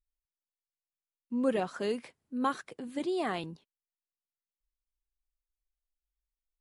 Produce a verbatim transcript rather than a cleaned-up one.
Murachug mac bhriain.